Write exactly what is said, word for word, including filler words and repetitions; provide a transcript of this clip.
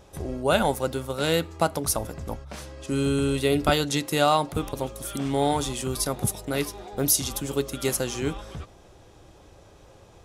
Ouais, en vrai de vrai, pas tant que ça en fait, non. Il y a une période G T A un peu pendant le confinement, j'ai joué aussi un peu Fortnite, même si j'ai toujours été gay à ce jeu.